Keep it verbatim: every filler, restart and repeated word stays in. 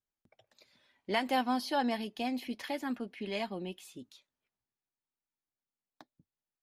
L'intervention américaine fut très impopulaire au Mexique.